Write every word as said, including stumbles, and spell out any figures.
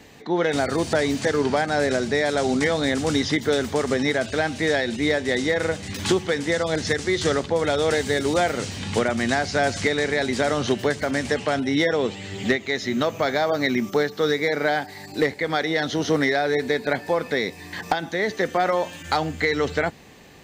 Cubren la ruta interurbana de la aldea La Unión en el municipio del Porvenir Atlántida. El día de ayer suspendieron el servicio de los pobladores del lugar por amenazas que le realizaron supuestamente pandilleros de que si no pagaban el impuesto de guerra les quemarían sus unidades de transporte. Ante este paro, aunque los transportes